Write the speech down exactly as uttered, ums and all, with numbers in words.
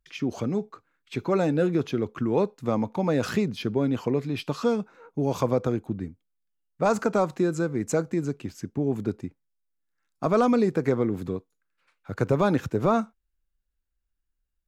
כשהוא חנוק, כשכל האנרגיות שלו כלואות, והמקום היחיד שבו הן יכולות להשתחרר, הוא רחבת הריקודים. ואז כתבתי את זה, והצגתי את זה כסיפור עובדתי. אבל למה להתעכב על עובדות? הכתבה נכתבה,